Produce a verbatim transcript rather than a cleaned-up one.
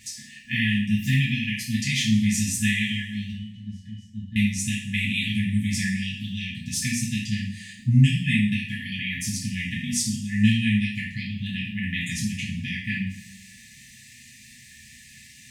And the thing about exploitation movies is they are able to discuss the things that maybe other movies are not allowed to discuss at that time, knowing that their audience is going to be smaller, knowing that they're probably not going to make as much of a back end.